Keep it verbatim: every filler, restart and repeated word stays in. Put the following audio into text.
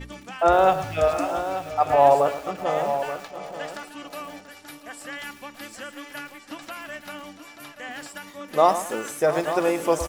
Aham, uhum, a bola. Uhum. Nossa, se a gente também fosse